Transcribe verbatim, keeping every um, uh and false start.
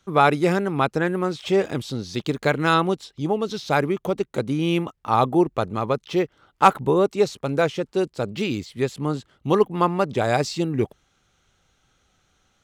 واریاہن متنن منٛز چھےٚ أمۍ سٕنٛز ذکر کرنہٕ آمٕژ، یِمو منٛزٕ ساروِی کھۄتہٕ قدیم آگُر پدماوت چھےٚ اکھ بٲتھ یۄس پنداہ شیتھ تہٕ ژتجی عیسوی یس منٛز ملک محمد جایاسین لیوُکھ۔